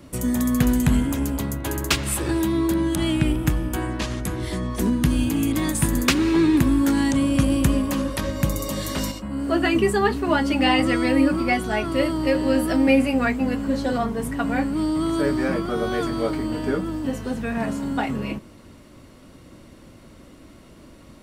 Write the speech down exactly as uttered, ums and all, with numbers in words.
Well, thank you so much for watching, guys. I really hope you guys liked it. It was amazing working with Kushal on this cover. Same, yeah, it was amazing working with you. This was rehearsed, by the way.